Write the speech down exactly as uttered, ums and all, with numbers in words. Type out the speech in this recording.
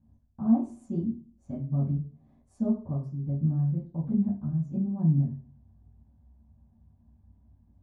"I see," said Bobby, so crossly that Margaret opened her eyes in wonder.